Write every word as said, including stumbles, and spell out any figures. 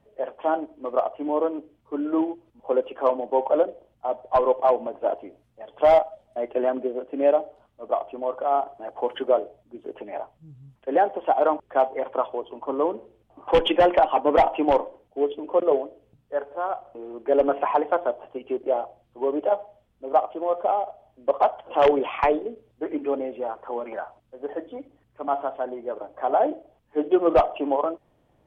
ኤርትራን ምብራቅ ቲሞርን ሁሉ ፖለቲካው መቦቀለን ኣብ አውሮፓው መግዛት እዩ ኤርትራ ናይ ጣልያን ግዛት ነራ ምብራቅ ቲሞር ካ ናይ ፖርቹጋል ግዛት ነራ ጣልያን ተሳዕሮም ካብ ኤርትራ ክወጹን ከለውን ፖርቹጋል ካ ካብ ምብራቅ ቲሞር ክወጹን ከለውን ኤርትራ ገለ መስራሓሊፋት ኣብ ኢትዮጵያ ተጎቢጣ ምብራቅ ቲሞር ካ በቀጥታዊ ኃይል በኢንዶኔዥያ ተወሪራ እዚ ሕጂ ተማሳሳሊ ይገብራን ካላይ ህዝብ ምብራቅ ቲሞርን